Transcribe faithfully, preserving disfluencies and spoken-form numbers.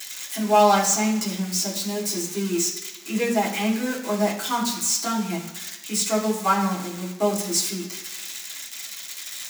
And while I sang to him such notes as these, either that anger or that conscience stung him, he struggled violently with both his feet.